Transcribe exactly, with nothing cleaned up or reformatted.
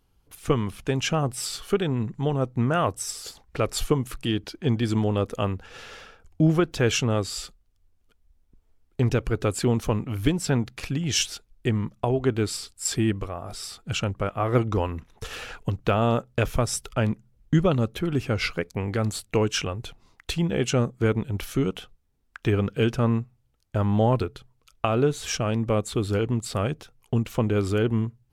fünf den Charts für den Monat März. Platz fünf geht in diesem Monat an Uwe Teschners Interpretation von Vincent Cleechs Im Auge des Zebras, erscheint bei Argon. Und da erfasst ein übernatürlicher Schrecken ganz Deutschland. Teenager werden entführt, deren Eltern ermordet. Alles scheinbar zur selben Zeit und von derselben